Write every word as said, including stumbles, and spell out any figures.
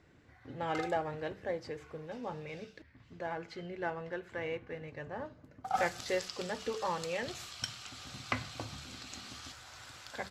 నాలుగు లవంగాలు ఫ్రై చేసుకుందాం వన్ మినిట్. దాల్చిన్ని లవంగాలు ఫ్రై అయిపోయినాయి కదా, కట్ చేసుకున్న టూ ఆనియన్స్,